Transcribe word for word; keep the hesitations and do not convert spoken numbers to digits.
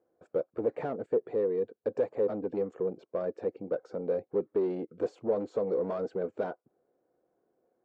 But for the counterfeit period, A Decade Under the Influence by Taking Back Sunday would be this one song that reminds me of that